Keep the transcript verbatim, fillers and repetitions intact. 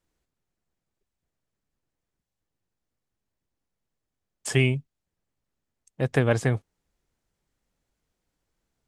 Sí, este parece.